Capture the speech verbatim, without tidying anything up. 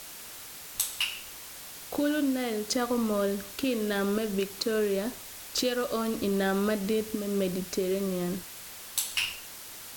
Kulu Nile chako mol ki nam me Victoria cito ony i nam madit me Mediterranean.